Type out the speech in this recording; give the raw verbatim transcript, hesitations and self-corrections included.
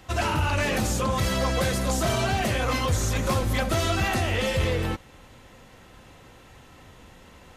Sotto questo sole rossico il fiatone.